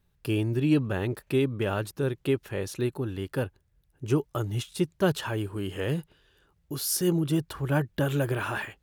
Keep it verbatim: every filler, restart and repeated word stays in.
केंद्रीय बैंक के ब्याज दर के फैसले को लेकर जो अनिश्चितता छाई हुई है, उससे मुझे थोड़ा डर लग रहा है।